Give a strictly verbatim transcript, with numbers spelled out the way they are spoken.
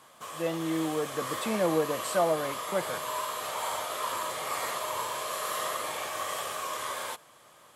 then you would, the patina would accelerate quicker.